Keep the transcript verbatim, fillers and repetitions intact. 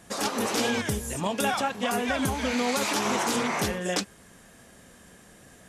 Them ugly chat, girl, them ugly know what to do. Tell them.